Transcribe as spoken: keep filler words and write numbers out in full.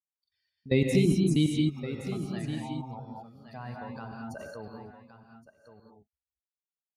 你知唔知佢粉嶺康樂街嗰間仔都好？